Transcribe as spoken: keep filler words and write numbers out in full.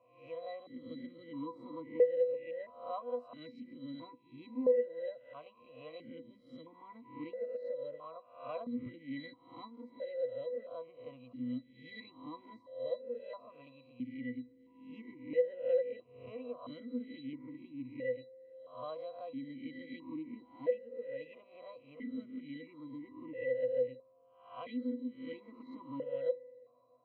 இரண்டாயிரத்தி லோக்சபா தேர்தலுக்கு காங்கிரஸ் ஆட்சிக்கு வந்தால் இந்தியாவில் உள்ள அனைத்து ஏழைகளுக்கும் சமமான குறைந்தபட்ச வருமானம் வழங்கப்படும் என காங்கிரஸ் தலைவர் ராகுல் காந்தி தெரிவித்துள்ளார். இதனை காங்கிரஸ் வாக்குறுதியாக வெளியிட்டிருக்கிறது. இது தேர்தல் காலத்தில் பெரிய பரபரப்பை ஏற்படுத்தி இருக்கிறது. பாஜக இந்த திட்டத்தை குறித்து அறிவிப்பு வெளியிடும் என எதிர்பார்ப்பு நிலவி வந்தது குறிப்பிடத்தக்கது. அனைவருக்கும் குறைந்தபட்ச வருமானம்